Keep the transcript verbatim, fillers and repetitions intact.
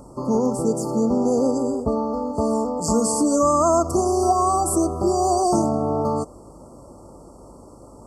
pour s'exprimer. Je suis rentré à ses pieds.